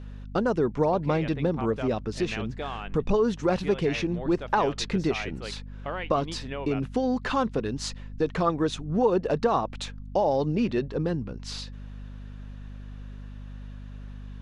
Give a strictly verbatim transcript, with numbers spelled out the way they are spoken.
Another broad-minded okay, member of the opposition proposed ratification like without conditions, like, right, but in full confidence that Congress would adopt all needed amendments.